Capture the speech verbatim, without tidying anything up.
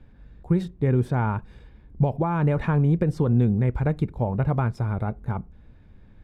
คริสเดรูซาบอกว่าแนวทางนี้เป็นส่วนหนึ่งในภารกิจของรัฐบาลสหรัฐครับ